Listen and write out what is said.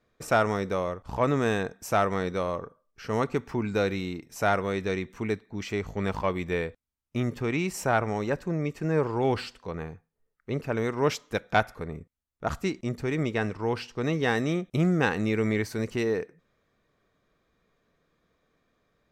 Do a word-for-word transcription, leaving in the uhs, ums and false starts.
سرمایه‌دار، خانم سرمایه‌دار، شما که پول داری، سرمایه داری، پولت گوشه خونه خوابیده، اینطوری سرمایه‌تون میتونه رشد کنه. به این کلمه رشد دقت کنید. وقتی اینطوری میگن رشد کنه، یعنی این معنی رو میرسونه که